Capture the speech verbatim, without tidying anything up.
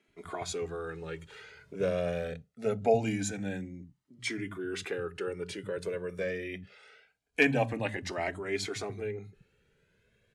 crossover and like the the bullies and then Judy Greer's character and the two guards, whatever, they end up in like a drag race or something.